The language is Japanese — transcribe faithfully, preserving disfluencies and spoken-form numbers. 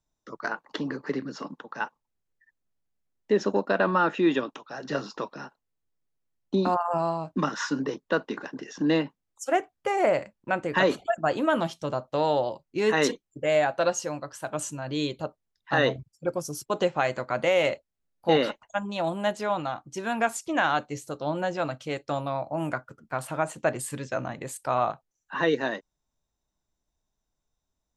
とか、キング・クリムゾンとか、で、そこからまあフュージョンとかジャズとかにあまあ進んでいったっていう感じですね。それって、なんていうか、はい、例えば今の人だと、YouTube で新しい音楽探すなり、たあのはい、それこそ Spotify とかで、こう簡単に同じような、自分が好きなアーティストと同じような系統の音楽が探せたりするじゃないですか。はいはい。